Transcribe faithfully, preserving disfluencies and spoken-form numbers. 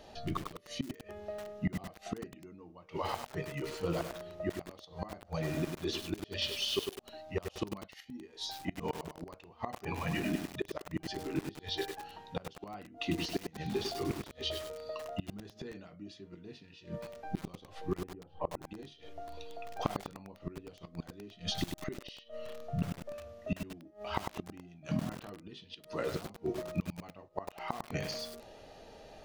because of fear. You are afraid, you don't know what will happen. You feel like you cannot survive when you leave this relationship. So you have so much fears, you know, about what will happen when you leave this abusive relationship. That is why you keep staying in this relationship. You may stay in an abusive relationship because of religious obligation. Quite a number of religious organizations to preach that you have to be in a marital relationship, for example, no matter what happens.